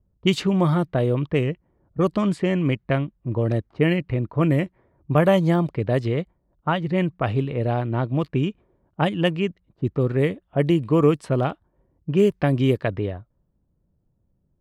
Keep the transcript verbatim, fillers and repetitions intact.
ᱠᱤᱪᱷᱩ ᱢᱟᱦᱟᱸ ᱛᱟᱭᱚᱢ ᱛᱮ ᱨᱚᱛᱚᱱ ᱥᱮᱱ ᱢᱤᱫᱴᱟᱹᱝ ᱜᱚᱰᱮᱛ ᱪᱮᱬᱮ ᱴᱷᱮᱱ ᱠᱷᱚᱱᱮ ᱵᱟᱰᱟᱭ ᱧᱟᱢ ᱠᱮᱫᱟ ᱡᱮ ᱟᱡᱨᱮᱱ ᱯᱟᱹᱦᱤᱞ ᱮᱨᱟ ᱱᱟᱜᱽᱢᱚᱛᱤ ᱟᱡ ᱞᱟᱹᱜᱤᱫ ᱪᱤᱛᱳᱨ ᱨᱮ ᱟᱹᱰᱤ ᱜᱚᱨᱚᱡᱽ ᱥᱟᱞᱟᱜ ᱜᱮᱭ ᱛᱟᱺᱜᱤ ᱟᱠᱟᱫᱮᱭᱟ ᱾